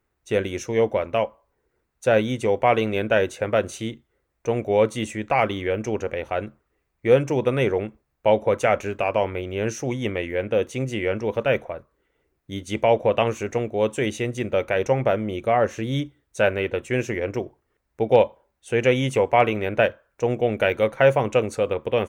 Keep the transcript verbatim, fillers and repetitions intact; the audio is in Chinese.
建立输油管道。在一九八零年代前半期，中国继续大力援助着北韩，援助的内容包括价值达到每年数亿美元的经济援助和贷款，以及包括当时中国最先进的改装版米格二十一在内的军事援助。不过，随着一九八零年代中共改革开放政策的不断